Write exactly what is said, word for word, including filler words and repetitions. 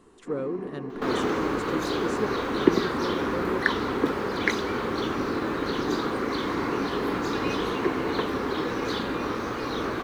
road and